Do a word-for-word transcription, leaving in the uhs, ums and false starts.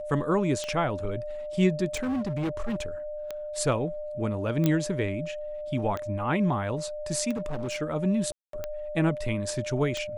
From earliest childhood, he had determined to be a printer. So, when eleven years of age, he walked nine miles to see the publisher of a newspaper and obtain a situation.